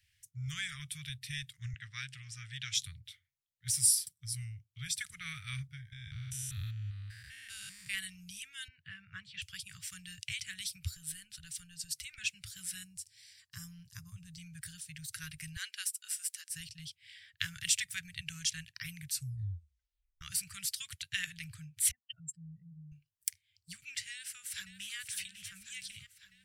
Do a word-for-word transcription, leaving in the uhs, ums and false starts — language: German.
Neue Autorität und gewaltloser Widerstand. Ist es so richtig oder habe äh, gerne nehmen? Ähm, manche sprechen auch von der elterlichen Präsenz oder von der systemischen Präsenz. Ähm, aber unter dem Begriff, wie du es gerade genannt hast, ist es tatsächlich ähm, ein Stück weit mit in Deutschland eingezogen. Ist ein Konstrukt, äh, ein Konzept aus der Jugendhilfe, vermehrt viele Familien.